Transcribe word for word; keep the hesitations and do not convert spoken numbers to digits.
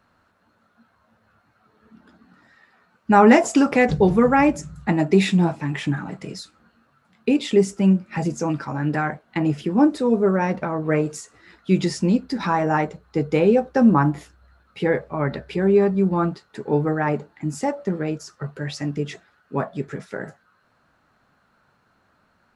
Now let's look at overrides and additional functionalities. Each listing has its own calendar, and if you want to override our rates, you just need to highlight the day of the month or the period you want to override and set the rates or percentage what you prefer.